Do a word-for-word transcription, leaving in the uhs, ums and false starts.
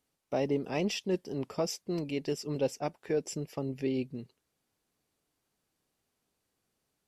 Bei dem Einschnitt in Kosten geht es um das Abkürzen von Wegen.